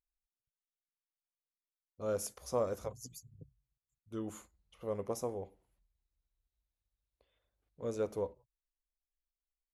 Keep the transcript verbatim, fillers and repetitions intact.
Ouais, c'est pour ça, être invisible, c'est de ouf. Je préfère ne pas savoir. Vas-y, à toi.